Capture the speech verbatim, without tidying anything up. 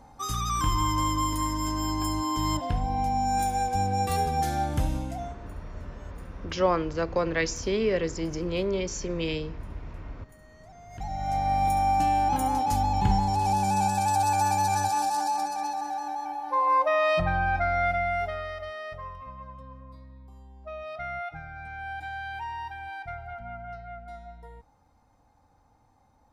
Джон. Закон России. Разъединение семей.